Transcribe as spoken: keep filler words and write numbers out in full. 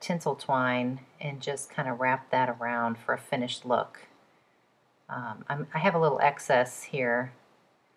tinsel twine and just kind of wrap that around for a finished look. Um, I'm, I have a little excess here